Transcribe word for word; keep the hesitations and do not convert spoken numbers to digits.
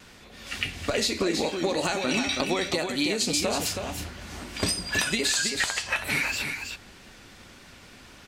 Basically, what what'll happen, I've worked out the years and stuff. This, this